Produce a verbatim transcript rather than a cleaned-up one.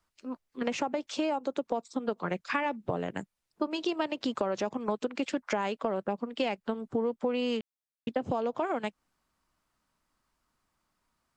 উম, মানে সবাই খেয়ে অন্তত পছন্দ করে, খারাপ বলে না। তুমি কি মানে কি করো যখন নতুন কিছু ট্রাই করো, তখন কি একদম পুরোপুরি এটা ফলো করো না?